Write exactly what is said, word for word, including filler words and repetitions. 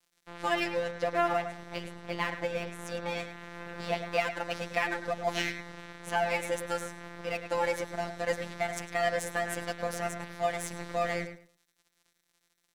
Hollywood logró el, el arte y el cine y el teatro mexicano como, sabes, estos directores y productores mexicanos que cada vez están haciendo cosas mejores y mejores.